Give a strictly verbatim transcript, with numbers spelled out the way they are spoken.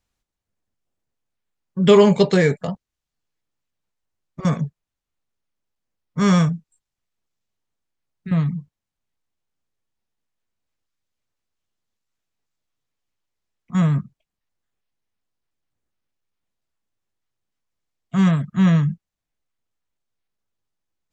泥んこというか。うん、うん、うん、うん、うん、うん。